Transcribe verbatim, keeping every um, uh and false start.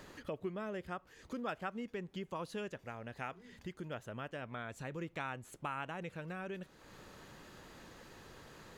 ขอบคุณมากเลยครับคุณหวัดครับนี่เป็นกิฟต์วอลเชอร์จากเรานะครับที่คุณหวัดสามารถจะมาใช้บริการสปาได้ในครั้งหน้าด้วยนะ